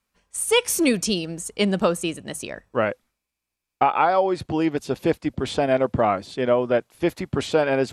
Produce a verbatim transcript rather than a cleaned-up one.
six new teams in the postseason this year. Right. I always believe it's a fifty percent enterprise, you know, that fifty percent, and as